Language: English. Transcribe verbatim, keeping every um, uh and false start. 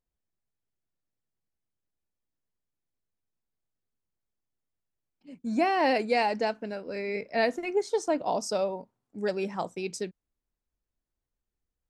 Yeah, yeah, definitely. And I think it's just like also really healthy to